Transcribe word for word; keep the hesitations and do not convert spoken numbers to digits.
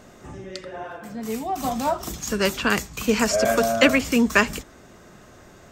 So they try, he has to put everything back